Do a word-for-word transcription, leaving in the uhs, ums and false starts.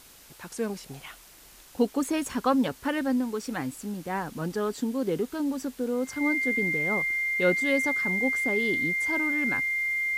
박소영 씨입니다. 곳곳에 작업 여파를 받는 곳이 많습니다. 먼저 중부 내륙간고속도로 창원 쪽인데요. 여주에서 감곡 사이 이 차로를 막